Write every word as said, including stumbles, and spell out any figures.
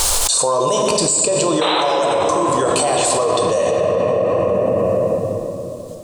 For a link to schedule your call and improve your cash flow today,